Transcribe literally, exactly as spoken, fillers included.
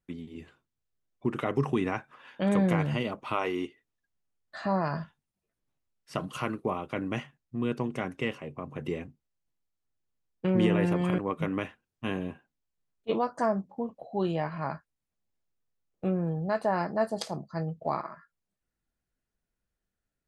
มีพูดการพูดคุยนะอืกับการให้มอภัยค่ะสำคัญกว่ากันไหมเมื่อต้องการแก้ไขความขัดแย้งอืมีอะไรสำคัญกว่ามกันไหมอ่าคิดว่าการพูดคุยอะค่ะอืมน่าจะน่าจะสำคัญกว่า